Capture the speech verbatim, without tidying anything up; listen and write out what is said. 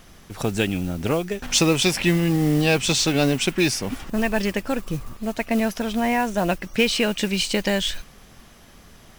wchodzeniu na drogę. Przede wszystkim nieprzestrzeganie przepisów. No najbardziej te korki. No taka nieostrożna jazda. No piesi oczywiście też.